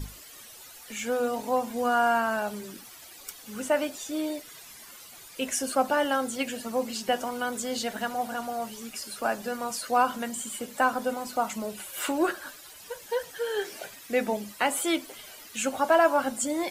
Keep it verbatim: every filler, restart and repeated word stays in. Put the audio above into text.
je revois vous savez qui, et que ce soit pas lundi, que je sois pas obligée d'attendre lundi, j'ai vraiment vraiment envie que ce soit demain soir, même si c'est tard demain soir, je m'en fous. Mais bon, ah si, je crois pas l'avoir dit,